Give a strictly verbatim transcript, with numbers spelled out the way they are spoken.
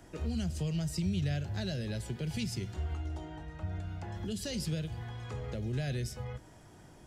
una forma similar a la de la superficie. Los icebergs tabulares